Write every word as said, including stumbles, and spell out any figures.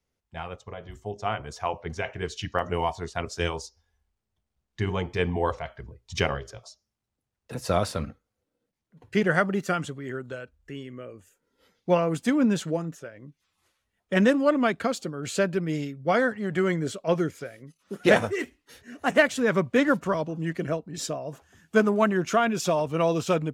now that's what I do full time, is help executives, chief revenue officers, head of sales do LinkedIn more effectively to generate sales. That's awesome. Peter, how many times have we heard that theme of, well, I was doing this one thing, and then one of my customers said to me, why aren't you doing this other thing? Yeah. I actually have a bigger problem you can help me solve than the one you're trying to solve. And all of a sudden